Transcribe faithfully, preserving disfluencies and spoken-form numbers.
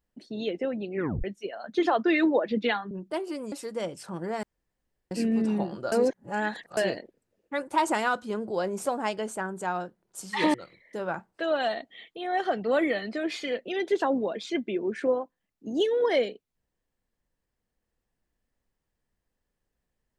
题也就迎刃而解了，至少对于我是这样子。但是你是得承认是不同的。嗯，啊、对。他想要苹果，你送他一个香蕉，其实也是对吧？对，因为很多人就是因为至少我是，比如说，因为